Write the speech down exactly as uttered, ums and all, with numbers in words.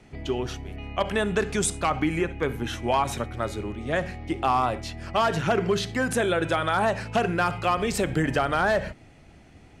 जोश में, अपने अंदर की उस काबिलियत पे विश्वास रखना जरूरी है कि आज आज हर मुश्किल से लड़ जाना है, हर नाकामी से भिड़ जाना है।